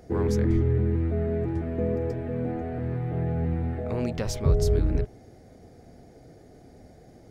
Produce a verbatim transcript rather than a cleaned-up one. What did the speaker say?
Where was I? Only dust mode's moving the